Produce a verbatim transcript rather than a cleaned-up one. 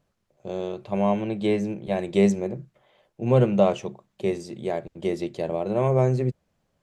Ee, tamamını gez yani gezmedim. Umarım daha çok gez yani gezecek yer vardır ama bence bir